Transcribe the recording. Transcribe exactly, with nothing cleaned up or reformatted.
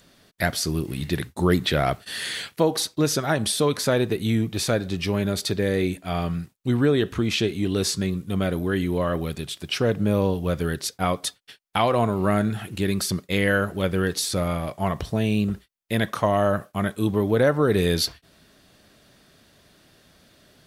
Absolutely. You did a great job. Folks, listen, I am so excited that you decided to join us today. Um, we really appreciate you listening, no matter where you are, whether it's the treadmill, whether it's out, out on a run, getting some air, whether it's uh, on a plane, in a car, on an Uber, whatever it is.